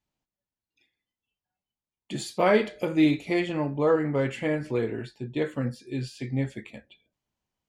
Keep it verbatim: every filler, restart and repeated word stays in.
Despite of the occasional blurring by translators, the difference is significant.